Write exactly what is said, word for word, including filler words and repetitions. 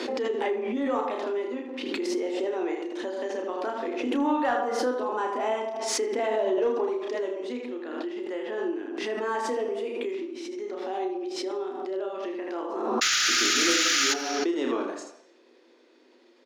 a eu lieu en quatre-vingt-deux, puis que C F M avait été très très important. Fait que j'ai toujours gardé ça dans ma tête. C'était là qu'on écoutait la musique là, quand j'étais jeune. J'aimais assez la musique que j'ai décidé de faire une émission dès l'âge de quatorze ans. Bénévole.